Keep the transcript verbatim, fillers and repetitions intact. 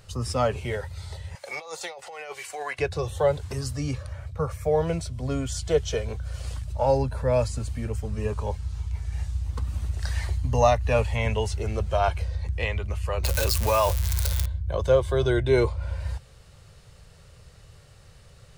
to the side here. Another thing I'll point out before we get to the front is the Performance Blue stitching all across this beautiful vehicle. Blacked out handles in the back and in the front as well. Now, without further ado,